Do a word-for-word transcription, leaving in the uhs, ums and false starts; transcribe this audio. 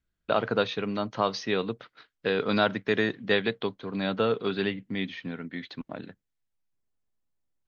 arkadaşlarımdan tavsiye alıp e, önerdikleri devlet doktoruna ya da özele gitmeyi düşünüyorum büyük ihtimalle.